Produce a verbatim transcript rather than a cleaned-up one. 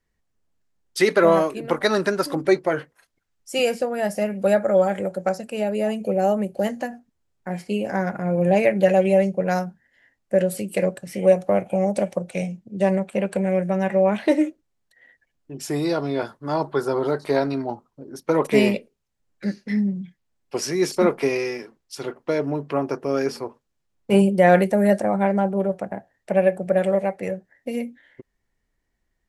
Sí, Pues pero aquí ¿por qué no. no intentas con PayPal? Sí, eso voy a hacer, voy a probar. Lo que pasa es que ya había vinculado mi cuenta, así a, a Outlier, ya la había vinculado. Pero sí, creo que sí voy a probar con otra porque ya no quiero que me vuelvan a robar. Sí, amiga. No, pues la verdad que ánimo. Espero que, Sí. pues sí, espero que se recupere muy pronto todo eso. Sí, ya ahorita voy a trabajar más duro para, para recuperarlo rápido.